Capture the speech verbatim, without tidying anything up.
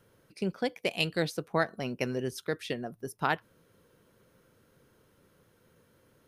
You can click the Anchor support link in the description of this podcast.